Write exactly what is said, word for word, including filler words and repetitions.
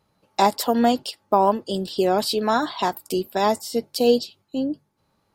Atomic bomb in Hiroshima have devastating